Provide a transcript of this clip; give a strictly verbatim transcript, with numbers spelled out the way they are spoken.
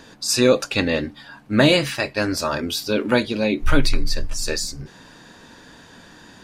Cytokinin may affect enzymes that regulate protein synthesis.